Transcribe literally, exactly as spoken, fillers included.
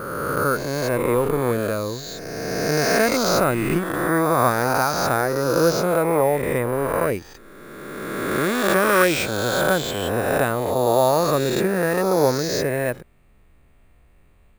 at the open window, and the sun peeped through the blinds outside and glistened on the old family grate. Generations of Spencers sat down on the walls on the two men and the woman sitting at the